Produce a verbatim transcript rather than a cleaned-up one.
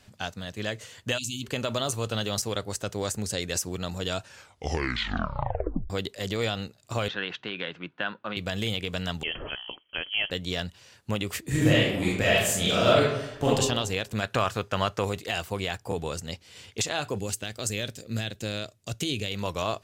átmenetileg. De az egyébként abban az volt a nagyon szórakoztató, azt muszáj ide szúrnom, hogy a, a hogy egy olyan hajserés tégelyt vittem, amiben lényegében nem volt egy ilyen mondjuk hüvelykű percnyi adag, pontosan azért, mert tartottam attól, hogy el fogják kobozni. És elkobozták azért, mert a tégely maga